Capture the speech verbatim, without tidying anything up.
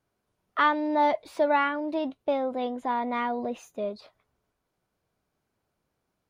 And the surrounding buildings are now listed.